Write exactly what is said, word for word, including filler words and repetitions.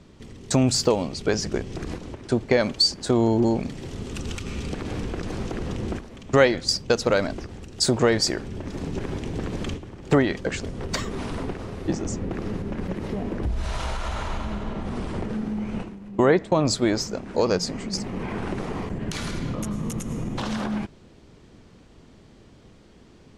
tombstones, basically. Two camps, two graves, that's what I meant. Two graves here. Three, actually. Jesus. Great One's wisdom. Oh, that's interesting.